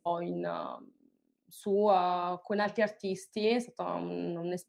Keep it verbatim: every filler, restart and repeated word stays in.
in su, uhm, con altri artisti, è stata un un'esperienza